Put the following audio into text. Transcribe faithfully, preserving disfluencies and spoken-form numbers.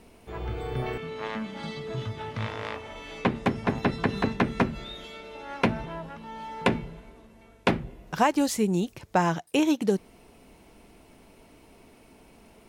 Radio Scénique par Éric Dottin.